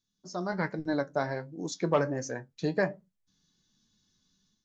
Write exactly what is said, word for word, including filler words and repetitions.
समय घटने लगता है उसके बढ़ने से। ठीक है।